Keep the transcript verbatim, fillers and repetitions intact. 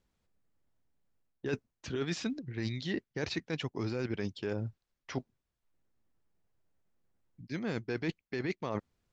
Ya Travis'in rengi gerçekten çok özel bir renk ya. Çok, değil mi? Bebek bebek mavi.